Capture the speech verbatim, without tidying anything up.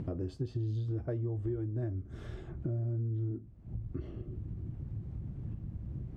about this. This is how you're viewing them. And